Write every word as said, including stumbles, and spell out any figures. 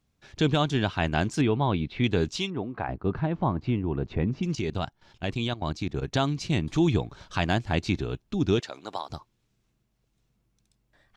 这标志着海南自由贸易区的金融改革开放进入了全新阶段。来听央广记者张倩、朱勇、海南台记者杜德成的报道。